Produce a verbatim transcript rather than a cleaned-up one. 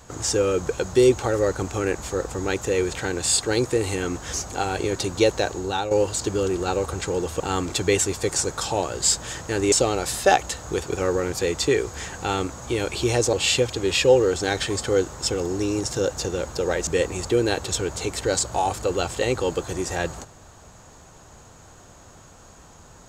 So a, a big part of our component for, for Mike today was trying to strengthen him, uh, you know, to get that lateral stability, lateral control of the foot, um, to basically fix the cause. Now, the saw an effect with, with our runner today too. Um, you know, he has a shift of his shoulders and actually sort of, sort of leans to, to the, the right bit, and he's doing that to sort of take stress off the left ankle because he's had